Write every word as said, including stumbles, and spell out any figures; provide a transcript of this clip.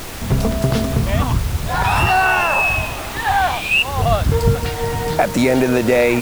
At the end of the day,